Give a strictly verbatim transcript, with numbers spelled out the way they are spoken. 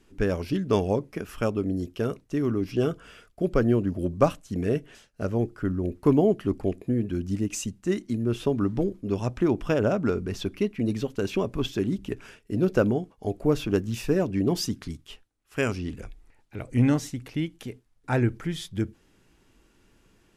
Père Gilles d'Enroc, frère dominicain, théologien, compagnon du groupe Bartimée. Avant que l'on commente le contenu de Dilexité, il me semble bon de rappeler au préalable ben, ce qu'est une exhortation apostolique et notamment en quoi cela diffère d'une encyclique. Frère Gilles. Alors, une encyclique a le plus de